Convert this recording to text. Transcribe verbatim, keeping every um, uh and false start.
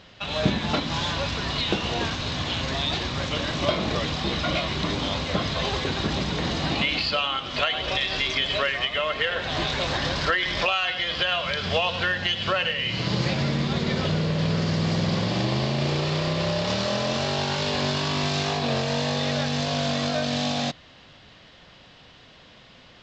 Nissan Titan as he gets ready to go here. Green flag is out as Walter gets ready.